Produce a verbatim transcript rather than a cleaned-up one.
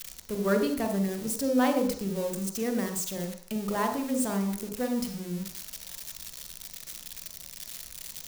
The worthy governor was delighted to behold his dear master, and gladly resigned the throne to him.